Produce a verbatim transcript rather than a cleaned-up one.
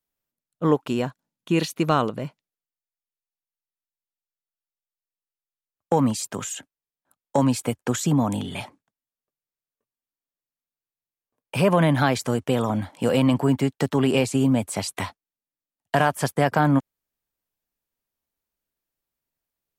Lukija Kirsti Valve. Omistus. Omistettu Simonille. Hevonen haistoi pelon jo ennen kuin tyttö tuli esiin metsästä. Ratsastaja kannu